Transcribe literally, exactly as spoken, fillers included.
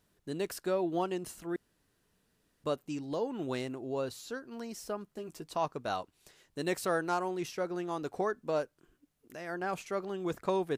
The Knicks go one and three, but the lone win was certainly something to talk about. The Knicks are not only struggling on the court, but they are now struggling with COVID.